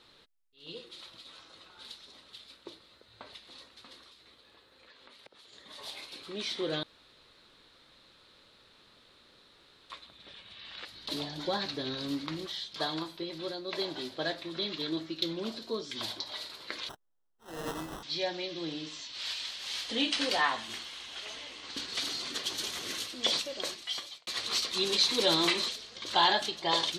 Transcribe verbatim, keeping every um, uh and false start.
Misturando e aguardamos dar uma fervura no dendê, para que o dendê não fique muito cozido. De amendoins triturado. Misturamos. E misturamos para ficar